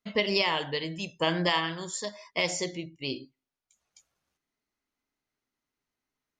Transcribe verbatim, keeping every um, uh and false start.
per gli alberi di Pandanus spp.